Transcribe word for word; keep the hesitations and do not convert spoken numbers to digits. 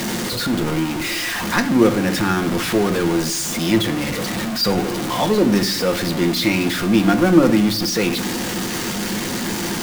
tutoring. I grew up in a time before there was the internet, so all of this stuff has been changed for me. My grandmother used to say,